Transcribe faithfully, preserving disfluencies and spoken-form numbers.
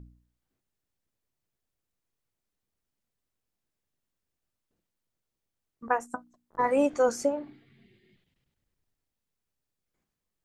Bastante clarito, sí.